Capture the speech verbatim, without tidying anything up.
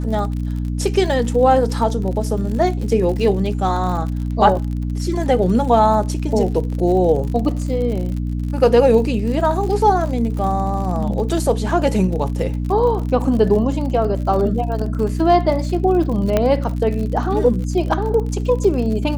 그냥 치킨을 좋아해서 자주 먹었었는데 이제 여기 오니까 어. 맛있는 데가 없는 거야. 치킨집도 어. 없고. 어, 그치. 그러니까 내가 여기 유일한 한국 사람이니까 어쩔 수 없이 하게 된 것 같아. 야, 근데 너무 신기하겠다. 왜냐면은 그 스웨덴 시골 동네에 갑자기 한국 치, 한국 치킨집이 생,